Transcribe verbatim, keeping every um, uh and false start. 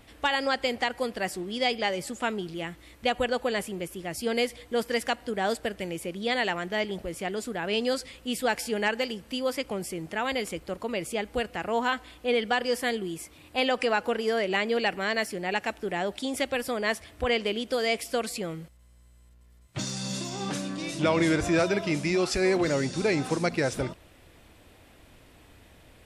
para no atentar contra su vida y la de su familia. De acuerdo con las investigaciones, los tres capturados pertenecerían a la banda delincuencial Los Urabeños y su accionar delictivo se concentraba en el sector comercial Puerta Roja, en el barrio San Luis. En lo que va corrido del año, la Armada Nacional ha capturado quince personas por el delito de extorsión. La Universidad del Quindío, sede de Buenaventura, informa que hasta el